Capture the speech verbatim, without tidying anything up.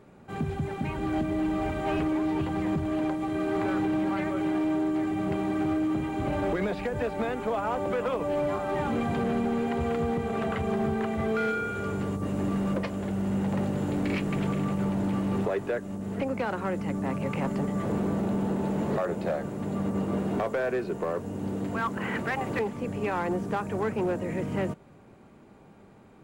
We must get this man to a hospital. Flight deck? I think we got a heart attack back here, Captain. Heart attack? How bad is it, Barb? Well, Brenda's doing C P R, and there's a doctor working with her who says